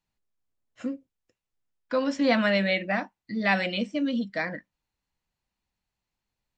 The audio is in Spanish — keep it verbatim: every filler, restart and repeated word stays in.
¿Cómo se llama de verdad la Venecia mexicana?